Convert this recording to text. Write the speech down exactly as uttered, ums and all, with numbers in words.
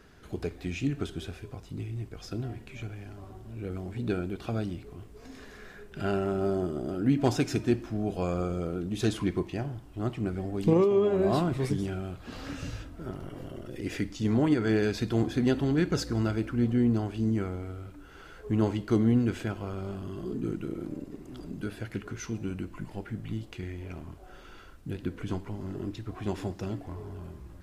J'ai contacté Gilles parce que ça fait partie des, des personnes avec qui j'avais, j'avais envie de, de travailler, quoi. Euh, lui il pensait que c'était pour euh, du sel sous les paupières, hein, tu me l'avais envoyé ouais, à ce moment-là, ouais, et puis, euh, euh, effectivement il y avait, c'est, tom- c'est bien tombé parce qu'on avait tous les deux une envie euh, une envie commune de faire euh, de, de, de faire quelque chose de, de plus grand public et euh, d'être de plus en, un petit peu plus enfantin, quoi.